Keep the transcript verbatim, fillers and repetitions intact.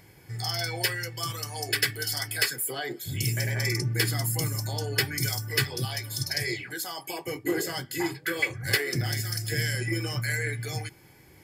I ain't worried about a hoe, bitch, I'm catching flights. Hey, hey, bitch, I'm from the old, we got purple lights. Hey, bitch, I'm popping bricks, I'm geeked up. Hey, nice, yeah, you know, Eric going.